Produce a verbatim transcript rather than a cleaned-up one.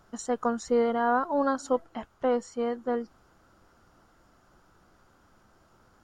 Se consideraba una subespecie del